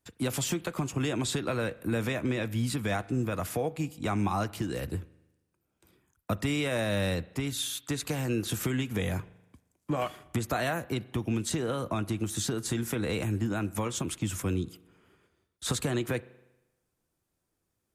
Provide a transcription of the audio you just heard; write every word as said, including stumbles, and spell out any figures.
Jeg forsøgte at kontrollere mig selv og lade, lade være med at vise verden, hvad der foregik. Jeg er meget ked af det. Og det, er, det, det skal han selvfølgelig ikke være. Nej. Hvis der er et dokumenteret og en diagnosticeret tilfælde af, at han lider af en voldsom skizofreni, så skal han ikke være